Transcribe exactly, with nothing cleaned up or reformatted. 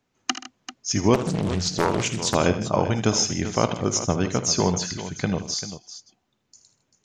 Sie wurden in historischen Zeiten auch in der Seefahrt als Navigationshilfe genutzt.